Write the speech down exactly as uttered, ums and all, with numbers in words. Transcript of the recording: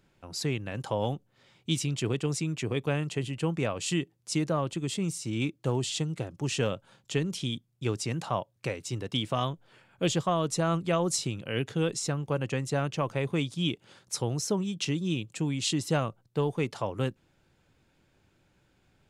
两岁男童。疫情指挥中心指挥官陈时中表示，接到这个讯息都深感不舍，整体有检讨改进的地方。二十号将邀请儿科相关的专家召开会议，从送医指引、注意事项都会讨论。